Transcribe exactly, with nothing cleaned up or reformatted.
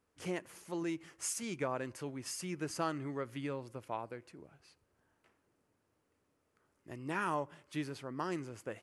can't fully see God until we see the Son who reveals the Father to us. And now Jesus reminds us that